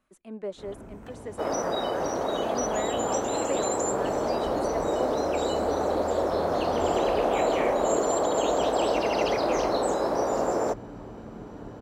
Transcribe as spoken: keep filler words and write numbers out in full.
ambitious and persistent, however, and where knowledge fails, imaginations have